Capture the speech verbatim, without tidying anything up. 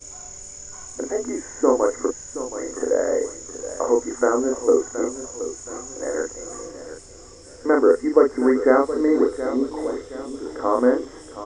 And thank you so much for playing today. I hope you found this hosting entertaining. Remember, if you'd like to reach out to me with any questions or comments,